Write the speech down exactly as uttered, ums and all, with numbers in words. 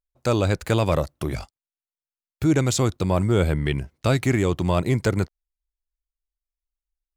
tällä hetkellä varattuja. Pyydämme soittamaan myöhemmin tai kirjautumaan internet